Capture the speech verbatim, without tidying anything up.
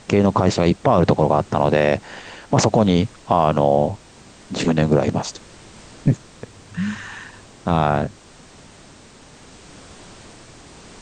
系の会社がいっぱいあるところがあったので、まあ、そこに、あの、じゅうねんぐらいいました。はい。